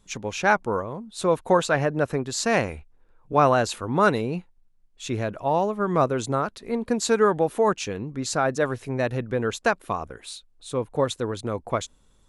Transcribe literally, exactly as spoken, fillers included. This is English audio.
chaperone, so of course I had nothing to say, while as for money, she had all of her mother's not inconsiderable fortune, besides everything that had been her stepfather's, so of course there was no question.